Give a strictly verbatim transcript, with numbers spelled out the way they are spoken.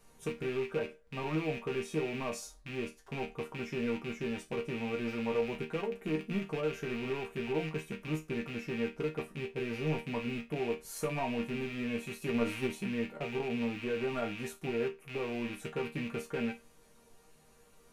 Все привыкать. На рулевом колесе у нас есть кнопка включения-выключения спортивного режима работы коробки и клавиши регулировки громкости, плюс переключение треков и режимов магнитолы. Сама мультимедийная система здесь имеет огромную диагональ дисплея. Туда выводится картинка с камер